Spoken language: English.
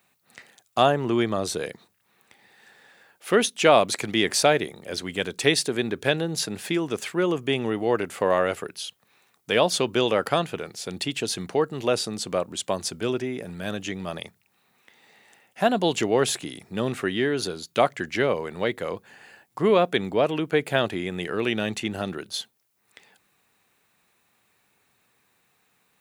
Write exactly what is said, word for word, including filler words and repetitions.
I'm Louis Mazet. First jobs can be exciting as we get a taste of independence and feel the thrill of being rewarded for our efforts. They also build our confidence and teach us important lessons about responsibility and managing money. Hannibal Jaworski, known for years as Doctor Joe in Waco, grew up in Guadalupe County in the early nineteen hundreds.